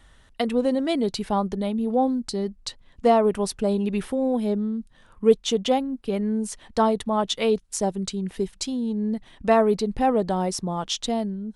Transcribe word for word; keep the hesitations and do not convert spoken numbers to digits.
and within a minute he found the name he wanted. There it was plainly before him. Richard Jenkins, died March eighth, seventeen fifteen, buried in Paradise March tenth.